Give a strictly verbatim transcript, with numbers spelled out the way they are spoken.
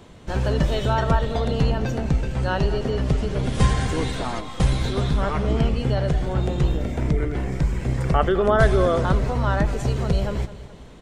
नंतर परिवार वाले बोलेंगे हमसे, गाली देते चोट हाथ में है कि दर्द मोड़ में नहीं है। आप ही को मारा? जो हमको मारा किसी को नहीं। हम